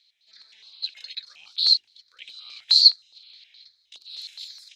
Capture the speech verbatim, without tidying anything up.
To break rocks, break rocks.